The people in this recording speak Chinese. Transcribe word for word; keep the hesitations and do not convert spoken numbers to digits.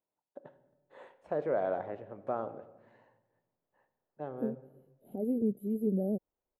猜出来了，还是很棒的。那么还是你提醒的